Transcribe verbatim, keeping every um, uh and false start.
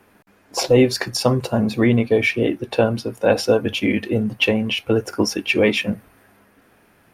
Slaves could sometimes renegotiate the terms of their servitude in the changed political situation.